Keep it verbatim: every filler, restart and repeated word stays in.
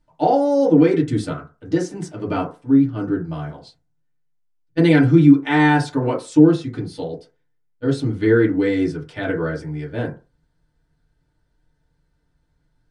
all the way to Tucson, a distance of about three hundred miles. Depending on who you ask or what source you consult, there are some varied ways of categorizing the event.